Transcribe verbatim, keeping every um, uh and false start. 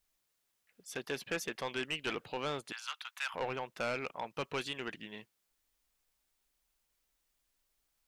Cette espèce est endémique de la province des Hautes-Terres orientales en Papouasie-Nouvelle-Guinée.